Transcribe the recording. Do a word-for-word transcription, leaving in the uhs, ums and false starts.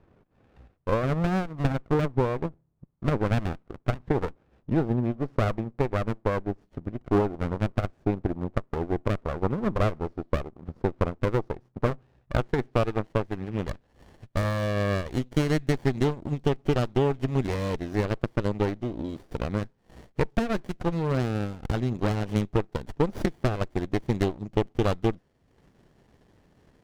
Ou na mácula velha, não vou na mácula, tá inteira. E os inimigos sabem pegar no pé desse tipo de coisa, né? Levantar sempre muita coisa pra trás. Eu não lembrava dessa história, não sei falar pra vocês. Então, essa é a história da assassina de mulher. É, e querer defender um torturador de mulheres, e ela tá falando aí do Ustra, né? Repara aqui como a, a linguagem é importante. Quando se fala que ele defendeu um torturador